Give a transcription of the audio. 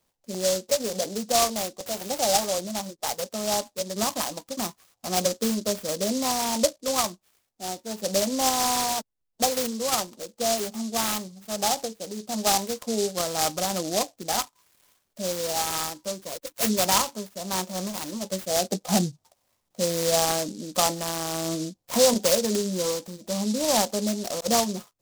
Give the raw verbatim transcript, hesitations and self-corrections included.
Thì cái dự định đi chơi này của tôi cũng rất là lâu rồi, nhưng mà hiện tại để tôi để mình lót lại một chút nào. Ngày đầu tiên tôi sẽ đến Đức đúng không? À, tôi sẽ đến Berlin đúng không? Để chơi để tham quan. Sau đó tôi sẽ đi tham quan cái khu gọi là Brandenburg gì đó. Thì à, tôi sẽ check in vào đó, tôi sẽ mang theo máy ảnh và tôi sẽ chụp hình. Thì à, còn à, thấy ông kể tôi đi nhiều thì tôi không biết là tôi nên ở đâu nhỉ?